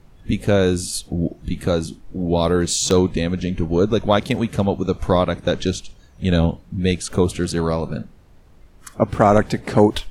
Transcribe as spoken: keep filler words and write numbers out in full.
because because water is so damaging to wood? Like, why can't we come up with a product that just, you know, makes coasters irrelevant? A product to coat